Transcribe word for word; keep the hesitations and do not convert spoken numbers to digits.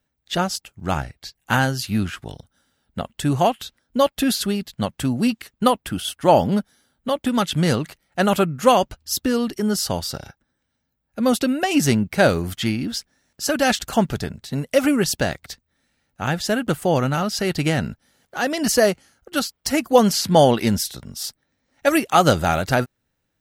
Just right, as usual. Not too hot, not too sweet, not too weak, not too strong, not too much milk, and not a drop spilled in the saucer. A most amazing cove, Jeeves. So dashed competent in every respect. I've said it before, and I'll say it again. I mean to say, just take one small instance. Every other valet I've